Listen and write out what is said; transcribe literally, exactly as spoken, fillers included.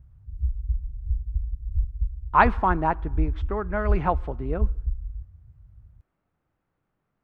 I find that to be extraordinarily helpful. Do you?